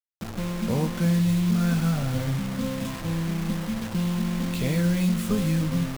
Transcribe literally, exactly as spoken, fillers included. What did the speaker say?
opening my heart, caring for you.